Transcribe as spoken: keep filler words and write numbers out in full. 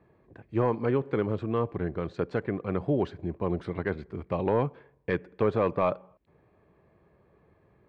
Joo, mä juttelin vähän sun naapurin kanssa, että säkin aina huusit niin paljon, kun sä rakensit tätä taloa, että toisaalta